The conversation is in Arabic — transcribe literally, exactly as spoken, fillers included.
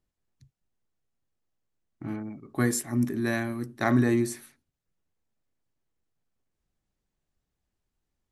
آه كويس الحمد لله. وانت عامل ايه يا يوسف؟